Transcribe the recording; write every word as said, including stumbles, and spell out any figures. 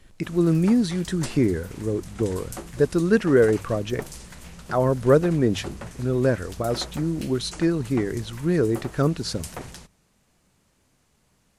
It will amuse you to hear, wrote Dora, that the literary project our brother mentioned in a letter whilst you were still here is really to come to something.